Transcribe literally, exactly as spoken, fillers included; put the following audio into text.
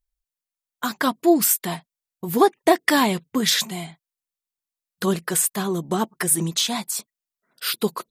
А капуста вот такая пышная. Только стала бабка замечать, что